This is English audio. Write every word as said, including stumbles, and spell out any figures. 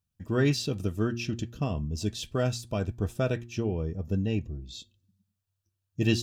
The grace of the virtue to come is expressed by the prophetic joy of the neighbors. It is